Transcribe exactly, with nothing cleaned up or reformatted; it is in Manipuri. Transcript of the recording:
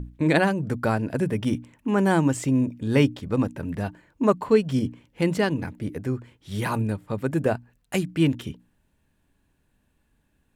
ꯉꯔꯥꯡ ꯗꯨꯀꯥꯟ ꯑꯗꯨꯗꯒꯤ ꯃꯅꯥ-ꯃꯁꯤꯡ ꯂꯩꯈꯤꯕ ꯃꯇꯝꯗ ꯃꯈꯣꯏꯒꯤ ꯍꯦꯟꯖꯥꯡ ꯅꯥꯄꯤ ꯑꯗꯨ ꯌꯥꯝꯅ ꯐꯕꯗꯨꯗ ꯑꯩ ꯄꯦꯟꯈꯤ꯫